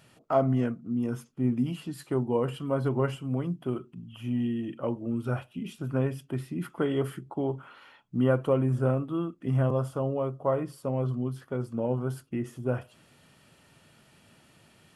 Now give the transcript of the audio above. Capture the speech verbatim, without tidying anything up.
a minha, minhas playlists que eu gosto, mas eu gosto muito de alguns artistas, né, específico, aí eu fico me atualizando em relação a quais são as músicas novas que esses artistas